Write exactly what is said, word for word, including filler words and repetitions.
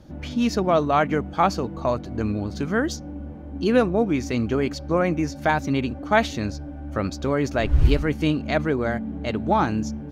piece of a larger puzzle called the multiverse? Even movies enjoy exploring these fascinating questions, from stories like Everything Everywhere at Once